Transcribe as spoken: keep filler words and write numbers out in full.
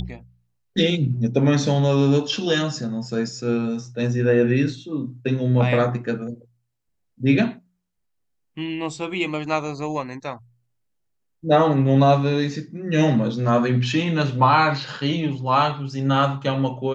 quê? Sim, eu também sou um nadador de excelência. Não sei se, se tens ideia disso. Tenho uma Ah, é? prática de. Diga? Hum, Não sabia, mas nadas aonde então? Não, não nado em sítio nenhum, mas nado em piscinas, mares, rios, lagos e nado que é uma coisa.